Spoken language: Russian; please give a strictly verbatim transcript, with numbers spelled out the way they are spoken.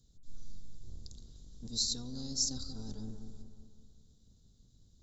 Веселая Сахара.